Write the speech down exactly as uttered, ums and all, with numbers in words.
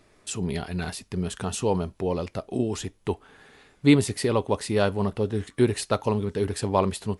sumia enää sitten myöskään Suomen puolelta uusittu. Viimeiseksi elokuvaksi jäi vuonna tuhatyhdeksänsataakolmekymmentäyhdeksän valmistunut